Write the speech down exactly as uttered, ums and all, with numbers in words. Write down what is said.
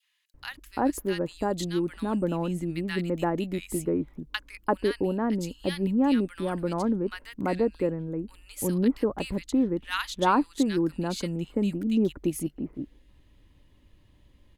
ਅਰਥ ਵਿਵਸਥਾ ਦੀ ਯੋਜਨਾ ਬਣਾਉਣ ਦੀ ਵੀ ਜ਼ਿੰਮੇਦਾਰੀ ਦਿੱਤੀ ਗਈ ਸੀ ਅਤੇ ਉਹਨਾਂ ਨੇ ਅਜਿਹੀਆਂ ਨੀਤੀਆਂ ਬਣਾਉਣ ਵਿੱਚ ਮਦਦ ਕਰਨ ਲਈ ਉੱਨੀ ਸੌ ਅਠੱਤੀ ਵਿੱਚ ਰਾਸ਼ਟਰੀ ਯੋਜਨਾ ਕਮਿਸ਼ਨ ਦੀ ਨਿਯੁਕਤੀ ਕੀਤੀ ਸੀ।